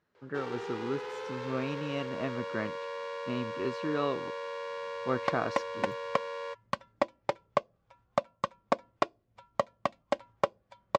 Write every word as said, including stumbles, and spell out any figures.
founder was a Lithuanian immigrant named Israel Warshawski.